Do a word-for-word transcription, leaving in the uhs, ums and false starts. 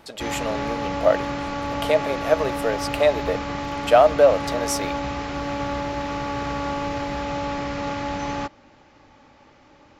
Constitutional Union Party and campaigned heavily for its candidate, John Bell of Tennessee.